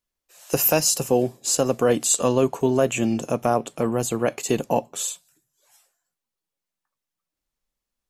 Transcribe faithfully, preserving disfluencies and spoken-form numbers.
The festival celebrates a local legend about a resurrected ox.